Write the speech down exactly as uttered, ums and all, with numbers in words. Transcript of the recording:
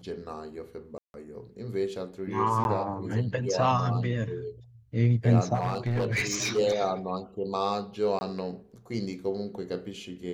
gennaio, febbraio. Invece altre università no, è impensabile, è impensabile hanno anche, hanno anche maggio, hanno... quindi comunque capisci che